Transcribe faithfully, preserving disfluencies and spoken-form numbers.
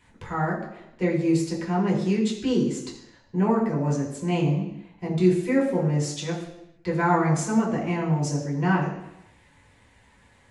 Park, there used to come a huge beast, Norka was its name, and do fearful mischief, devouring some of the animals every night.